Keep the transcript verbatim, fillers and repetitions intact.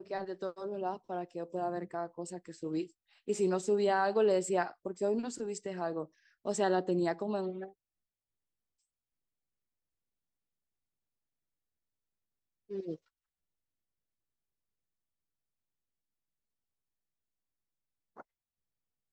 bloquear de todos los lados para que yo pueda ver cada cosa que subís. Y si no subía algo, le decía, ¿por qué hoy no subiste algo? O sea, la tenía como en una... Sí,